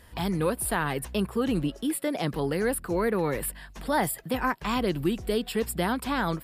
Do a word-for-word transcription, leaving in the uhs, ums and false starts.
and north sides, including the Eastern and Polaris corridors. Plus, there are added weekday trips downtown